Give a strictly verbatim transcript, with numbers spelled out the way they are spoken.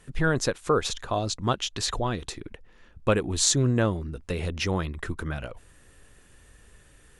appearance at first caused much disquietude, but it was soon known that they had joined Cucumetto.